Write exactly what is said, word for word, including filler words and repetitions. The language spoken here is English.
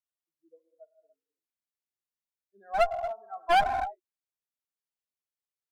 because we don't trust Him. And there are some in our life